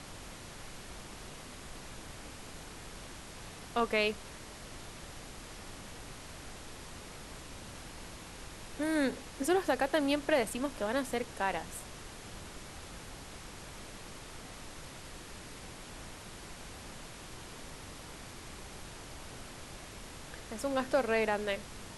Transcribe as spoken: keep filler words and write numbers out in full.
Ok. Mm, nosotros acá también predecimos que van a ser caras. Es un gasto re grande.